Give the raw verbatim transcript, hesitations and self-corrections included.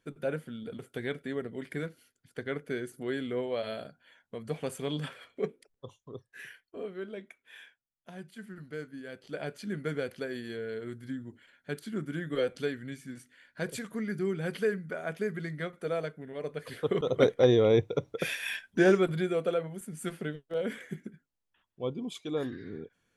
انت عارف ال- اللي افتكرت ايه وانا بقول كده؟ افتكرت اسمه ايه اللي هو ممدوح نصر الله. هو بيقول لك هتشوف امبابي هتلاقي، هتشيل امبابي هتلاقي آه، رودريجو، هتشيل رودريجو هتلاقي فينيسيوس، هتشيل كل دول هتلاقي مب- هتلاقي بلينجهام طلع لك من ورا داخل جوه. ايوه ايوه. ريال مدريد هو طالع بموسم صفر، فاهم؟ ما دي مشكله.